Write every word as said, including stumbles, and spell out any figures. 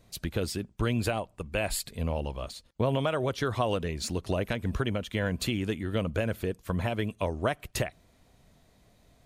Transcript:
It's because it brings out the best in all of us. Well, no matter what your holidays look like, I can pretty much guarantee that you're going to benefit from having a RecTech.